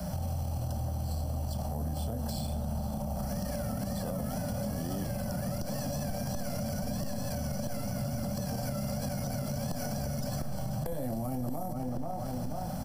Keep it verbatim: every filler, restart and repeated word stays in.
It's forty-six. Okay, wind them up, wind them up, wind them up.